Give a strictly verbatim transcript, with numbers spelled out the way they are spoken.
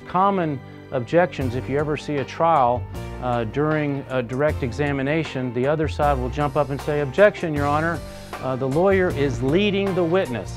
Common objections, if you ever see a trial uh, during a direct examination, the other side will jump up and say, "Objection, Your Honor, uh, the lawyer is leading the witness."